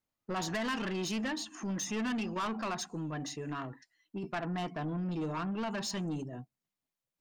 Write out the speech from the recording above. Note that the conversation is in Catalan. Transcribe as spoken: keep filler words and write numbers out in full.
Les veles rígides funcionen igual que les convencionals i permeten un millor angle de cenyida.